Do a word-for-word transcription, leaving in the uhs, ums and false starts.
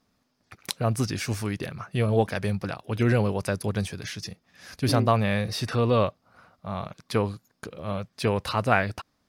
让自己舒服一点嘛，因为我改变不了，我就认为我在做正确的事情。就像当年希特勒啊、呃，就呃就他在